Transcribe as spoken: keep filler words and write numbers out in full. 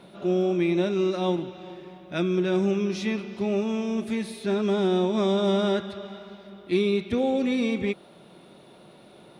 من الأرض أم لهم شرك في السماوات ائتوني